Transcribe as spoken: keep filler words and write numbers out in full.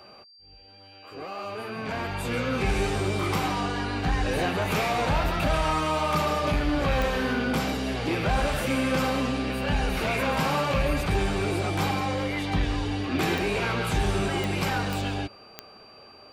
Crawling back to you. Ever thought of calling when you better feel? Cause I always do. Maybe I'm too.